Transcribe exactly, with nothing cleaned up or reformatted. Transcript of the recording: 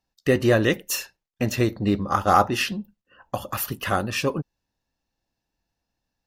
Der Dialekt enthält neben arabischen auch afrikanische und